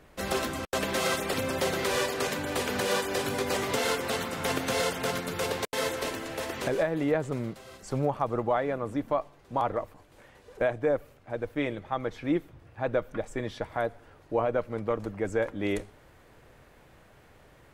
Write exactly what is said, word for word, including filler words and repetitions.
الأهلي يهزم سموحة برباعية نظيفة مع الرأفة. أهداف هدفين لمحمد شريف، هدف لحسين الشحات، وهدف من ضربة جزاء ل